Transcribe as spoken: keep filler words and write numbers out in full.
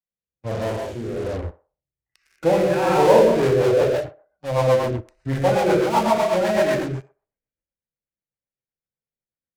Uh, to, uh, going down the road here, uh, we find that not much land is